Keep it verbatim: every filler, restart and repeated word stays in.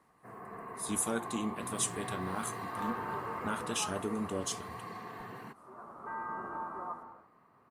Sie folgte ihm etwas später nach und blieb nach der Scheidung in Deutschland.